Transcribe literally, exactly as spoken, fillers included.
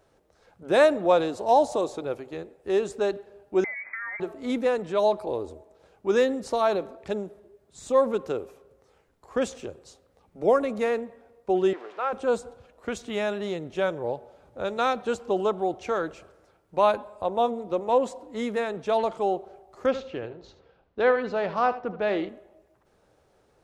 Then what is also significant is that within of evangelicalism, within inside of conservative Christians, born-again believers, not just Christianity in general, and not just the liberal church, but among the most evangelical Christians, there is a hot debate